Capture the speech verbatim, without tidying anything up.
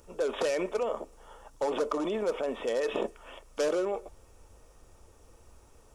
del centre, el jacobinisme francès, per